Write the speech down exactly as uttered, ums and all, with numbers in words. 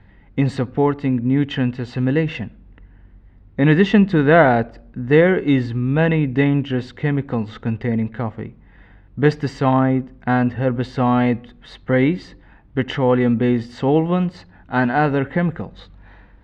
in supporting nutrient assimilation. In addition to that, there is many dangerous chemicals containing coffee: pesticide and herbicide sprays, petroleum-based solvents, and other chemicals.